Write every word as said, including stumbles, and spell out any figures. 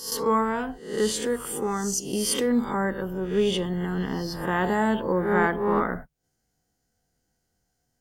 Swara district forms eastern part of the region known as Vadad or Vadgar.